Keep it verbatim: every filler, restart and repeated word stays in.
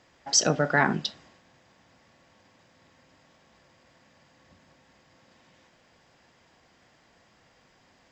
over ground.